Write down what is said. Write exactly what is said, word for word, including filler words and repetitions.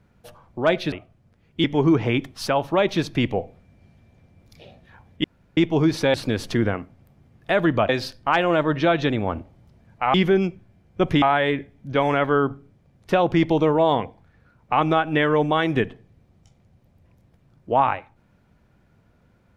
righteously. People who hate self-righteous people. People who say righteousness to them. Everybody is, I don't ever judge anyone. Uh, even the people, I don't ever tell people they're wrong. I'm not narrow-minded. Why?